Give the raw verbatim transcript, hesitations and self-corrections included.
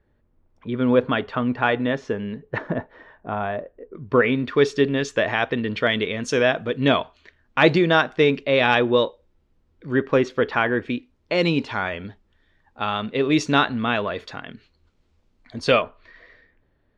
even with my tongue-tiedness and uh, brain twistedness that happened in trying to answer that. But no, I do not think A I will replace photography anytime, um, at least not in my lifetime. And so